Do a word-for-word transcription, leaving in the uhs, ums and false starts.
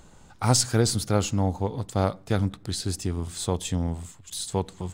Аз харесвам страшно много това, тяхното присъствие в социума, в обществото, в